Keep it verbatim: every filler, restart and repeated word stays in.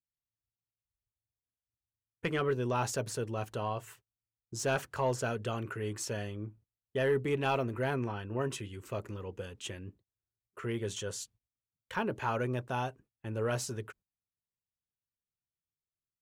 Picking up where the last episode left off, Zeph calls out Don Krieg saying, "Yeah, you're beating out on the Grand Line, weren't you, you fucking little bitch?" And Krieg is just kind of pouting at that, and the rest of the